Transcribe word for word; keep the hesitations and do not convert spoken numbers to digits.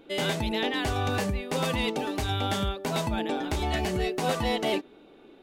Amina na rozi wone tunga kwa pana amina kase kote dek